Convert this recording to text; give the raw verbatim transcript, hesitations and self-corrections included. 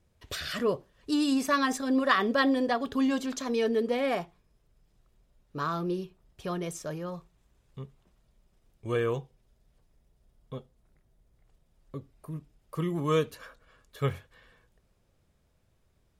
바로 이 이상한 선물 안 받는다고 돌려줄 참이었는데 마음이 변했어요. 음? 왜요? 어, 그, 그리고 왜 절...